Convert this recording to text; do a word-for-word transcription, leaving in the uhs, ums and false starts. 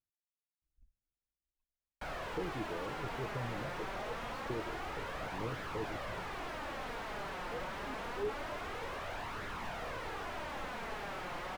Poseyville is within the Metropolitan School District of North Posey County.